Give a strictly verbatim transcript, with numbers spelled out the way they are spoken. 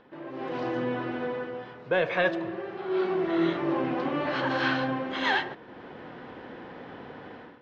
باقي في حياتكم.